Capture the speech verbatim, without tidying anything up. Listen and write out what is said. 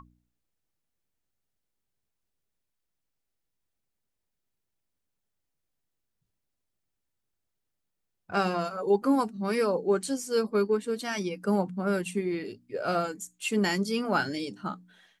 呃，我跟我朋友，我这次回国休假也跟我朋友去，呃，去南京玩了一趟。